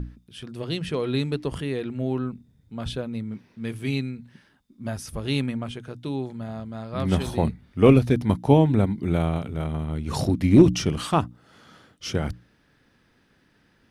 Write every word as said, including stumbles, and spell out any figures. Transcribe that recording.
של דברים שעולים בתוכי אל מול מה שאני מבין מהספרים, ממה שכתוב, מה, מהרב נכון. שלי. נכון, לא לתת מקום ל, ל, לייחודיות שלך, שאת